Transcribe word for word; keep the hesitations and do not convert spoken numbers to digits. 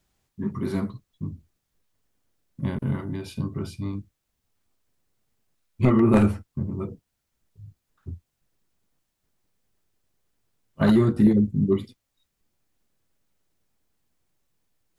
Eu, por exemplo, sim, é, havia sempre assim. É verdade, é verdade. Aí eu tive um gosto.